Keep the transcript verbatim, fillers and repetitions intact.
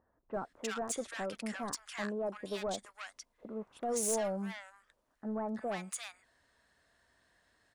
dropped his ragged coat and cap on the edge of the wood. It was so warm, and went in.